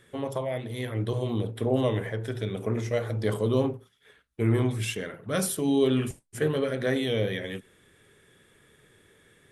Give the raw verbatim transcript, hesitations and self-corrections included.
هما طبعا ايه عندهم تروما من حتة ان كل شوية حد ياخدهم يرميهم في الشارع بس. والفيلم بقى جاي يعني